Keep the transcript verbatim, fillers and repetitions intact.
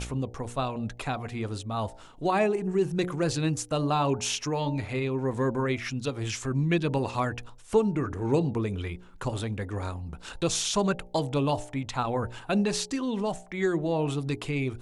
from the profound cavity of his mouth, while in rhythmic resonance the loud, strong hail reverberations of his formidable heart thundered rumblingly, causing the ground, the summit of the lofty tower, and the still loftier walls of the cave